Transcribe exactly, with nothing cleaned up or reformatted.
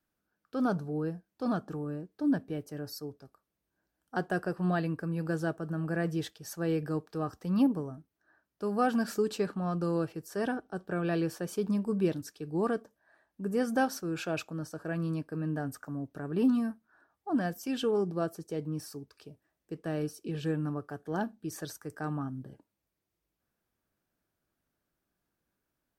То на двое, то на трое, то на пятеро суток. А так как в маленьком юго-западном городишке своей гауптвахты не было, то в важных случаях молодого офицера отправляли в соседний губернский город, где, сдав свою шашку на сохранение комендантскому управлению, он и отсиживал двадцать одни сутки, питаясь из жирного котла писарской команды.